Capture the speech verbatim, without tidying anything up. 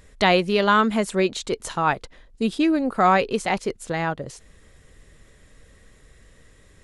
Day the alarm has reached its height. The hue and cry is at its loudest.